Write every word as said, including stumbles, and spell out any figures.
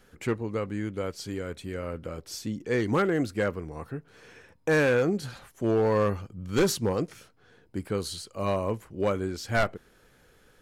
w w w dot c i t r dot c a. My name's Gavin Walker, and for this month, because of what is happening,